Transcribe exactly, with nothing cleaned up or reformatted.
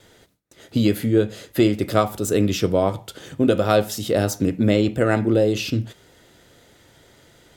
Hierfür fehlte Kraft das englische Wort, und er behalf sich erst mit May Perambulation.